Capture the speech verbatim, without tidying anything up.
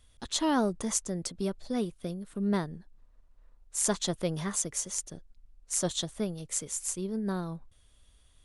a child destined to be a plaything for men. Such a thing has existed. Such a thing exists even now.